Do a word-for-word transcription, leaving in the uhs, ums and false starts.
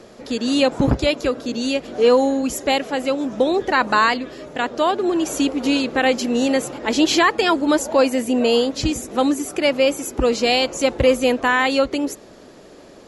Queria, por que que eu queria, eu espero fazer um bom trabalho para todo o município de Pará de Minas. A gente já tem algumas coisas em mente, vamos escrever esses projetos e apresentar, e eu tenho